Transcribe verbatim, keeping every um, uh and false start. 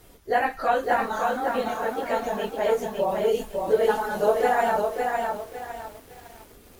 La raccolta a mano viene praticata nei paesi poveri dove la manodopera è